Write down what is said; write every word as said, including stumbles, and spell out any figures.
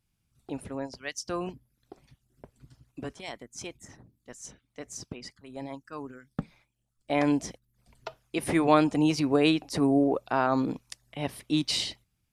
influence redstone. But yeah, that's it. That's that's basically an encoder. And if you want an easy way to um, have each